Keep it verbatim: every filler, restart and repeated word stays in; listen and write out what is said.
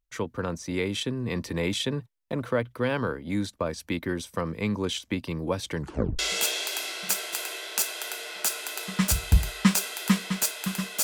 actual pronunciation, intonation, and correct grammar used by speakers from English-speaking Western countries.